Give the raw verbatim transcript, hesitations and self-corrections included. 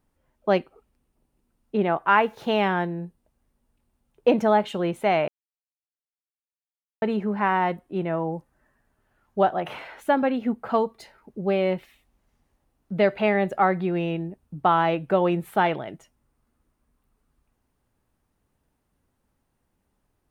like, you know, I can intellectually say somebody who had, you know, what, like somebody who coped with their parents arguing by going silent.